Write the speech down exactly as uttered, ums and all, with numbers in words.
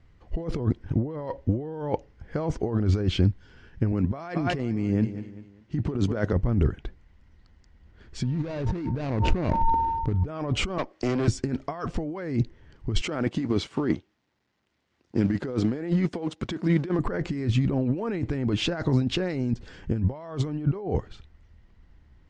World Health Organization, and when Biden, Biden came in, he put us back up under it. So you guys hate Donald Trump, but Donald Trump, in his inartful way, was trying to keep us free. And because many of you folks, particularly you Democrat kids, you don't want anything but shackles and chains and bars on your doors.